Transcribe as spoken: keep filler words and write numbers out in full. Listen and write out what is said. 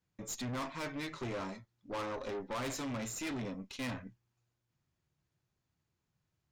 Plants do not have nuclei, while a rhizomycelium can.